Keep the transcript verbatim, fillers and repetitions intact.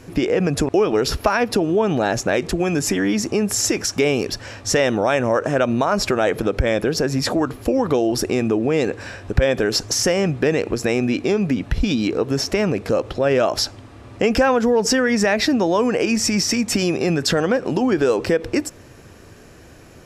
the Edmonton Oilers five to one last night to win the series in six games. Sam Reinhart had a monster night for the Panthers as he scored four goals in the win. The Panthers' Sam Bennett was named the M V P of the Stanley Cup playoffs. In College World Series action, the lone A C C team in the tournament, Louisville, kept its